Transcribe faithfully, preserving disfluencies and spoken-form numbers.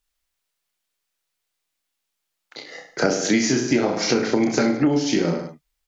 Castries ist die Hauptstadt von Saint Lucia.